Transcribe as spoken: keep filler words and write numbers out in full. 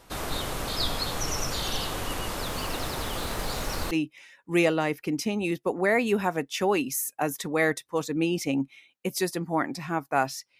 The real life continues, but where you have a choice as to where to put a meeting, it's just important to have that